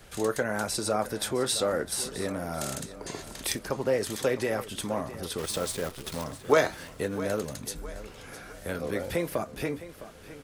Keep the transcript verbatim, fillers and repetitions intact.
Working our asses off. The tour starts in a two, couple days. We play day after tomorrow. The tour starts day after tomorrow. Where? In the Netherlands. In a big ping pong. Ping,